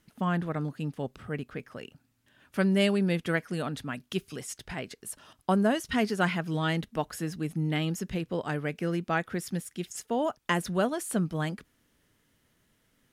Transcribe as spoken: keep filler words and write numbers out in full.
find what I'm looking for pretty quickly. From there, we move directly onto my gift list pages. On those pages, I have lined boxes with names of people I regularly buy Christmas gifts for, as well as some blank